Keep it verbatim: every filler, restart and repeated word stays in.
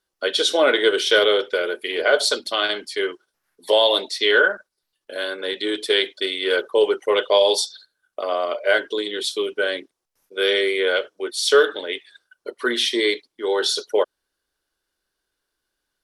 I just wanted to give a shout out that if you have some time to volunteer, and they do take the uh, COVID protocols, uh, Ag Gleaners Food Bank, they uh, would certainly appreciate your support.